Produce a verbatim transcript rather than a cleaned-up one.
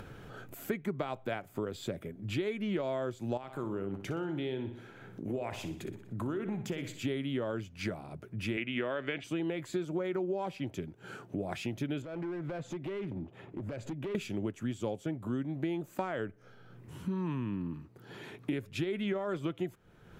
Think about that for a second. J D R's locker room turned in Washington. Gruden takes J D R's job. J D R eventually makes his way to Washington. Washington is under investigation, investigation, which results in Gruden being fired. Hmm. If J D R is looking for